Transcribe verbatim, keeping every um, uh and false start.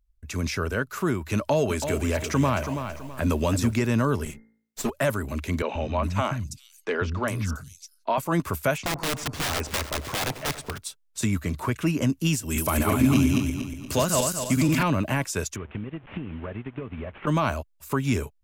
to ensure their crew can always go the extra mile, and the ones who get in early so everyone can go home on time. There's Grainger, offering professional-grade supplies backed by product experts so you can quickly and easily find out what you need. Plus, you can count on access to a committed team ready to go the extra mile for you.